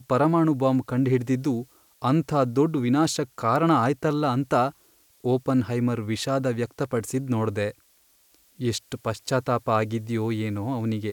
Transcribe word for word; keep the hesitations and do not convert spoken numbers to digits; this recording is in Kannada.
ಪರಮಾಣು ಬಾಂಬ್ ಕಂಡ್ಹಿಡ್ದಿದ್ದು ಅಂಥ ದೊಡ್ಡ್ ವಿನಾಶಕ್ ಕಾರಣ ಆಯ್ತಲ್ಲ ಅಂತ ಓಪನ್ಹೈಮರ್ ವಿಷಾದ ವ್ಯಕ್ತಪಡ್ಸಿದ್ ನೋಡ್ದೆ. ಎಷ್ಟ್ ಪಶ್ಚಾತ್ತಾಪ ಆಗಿದ್ಯೋ ಏನೋ ಅವ್ನಿಗೆ.